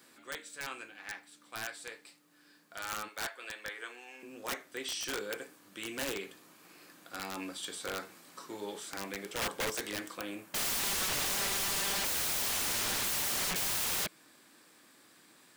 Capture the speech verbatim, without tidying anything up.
Great sound and acts, classic. Um, back when they made them like they should be made. Um, it's just a cool sounding guitar, both again clean.